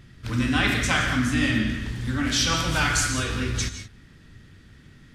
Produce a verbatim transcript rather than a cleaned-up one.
When the knife attack comes in, you're going to shuffle back slightly.